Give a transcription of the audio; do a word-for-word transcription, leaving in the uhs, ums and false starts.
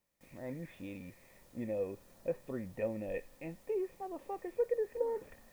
Man, you shitty. You know, that's three donuts. And these motherfuckers, look at this look.